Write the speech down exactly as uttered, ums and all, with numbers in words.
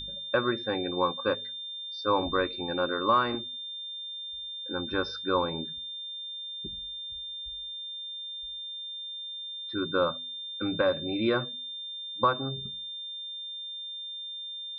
everything in one click. So I'm breaking another line, and I'm just going to the Embed Media button,